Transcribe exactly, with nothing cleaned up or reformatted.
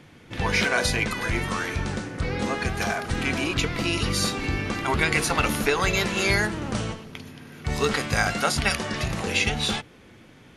Or should I say gravery? Look at that. Give you each a piece. And we're going to get some of the filling in here. Look at that. Doesn't that look delicious?